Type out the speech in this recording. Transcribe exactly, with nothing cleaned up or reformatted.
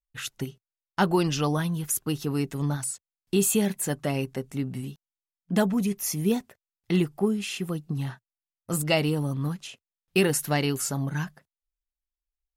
ты. Огонь желания вспыхивает в нас, и сердце тает от любви. Да будет свет ликующего дня. Сгорела ночь, и растворился мрак.